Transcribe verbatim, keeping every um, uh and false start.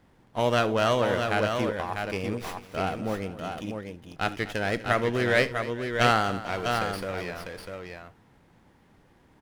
all that well, or had a few off games. Uh, Morgan Geeky. Morgan Geeky. After tonight, probably, right? Probably, right? Um, I would say so, yeah.